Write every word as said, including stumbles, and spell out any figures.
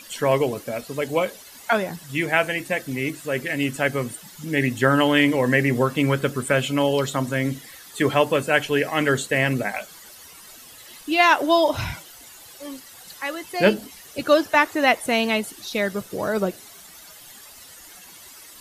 struggle with that. So like what, oh yeah. Do you have any techniques, like any type of maybe journaling or maybe working with a professional or something to help us actually understand that? Yeah, well, I would say That's, it goes back to that saying I shared before, like